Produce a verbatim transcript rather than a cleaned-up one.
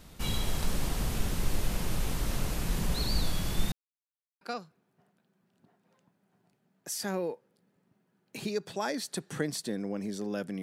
Go. So he applies to Princeton when he's eleven